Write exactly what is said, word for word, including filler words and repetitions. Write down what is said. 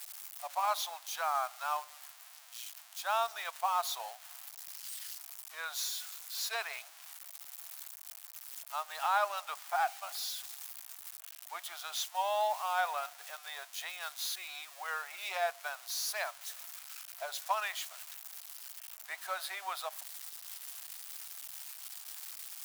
Apostle John. Now, John the Apostle is sitting on the island of Patmos, which is a small island in the Aegean Sea where he had been sent as punishment because he was a